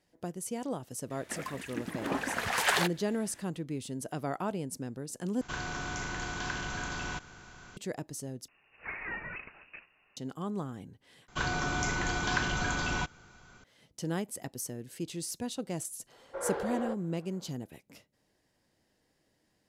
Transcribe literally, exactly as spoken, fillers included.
by the Seattle Office of Arts and Cultural Affairs and the generous contributions of our audience members and listeners. Future episodes online. Tonight's episode features special guests soprano Megan Chenovic.